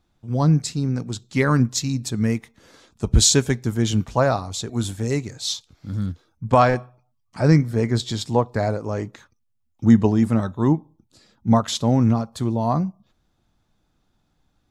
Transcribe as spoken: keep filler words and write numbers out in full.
one team that was guaranteed to make the Pacific Division playoffs. It was Vegas. Mm-hmm. But I think Vegas just looked at it like, we believe in our group. Mark Stone, not too long.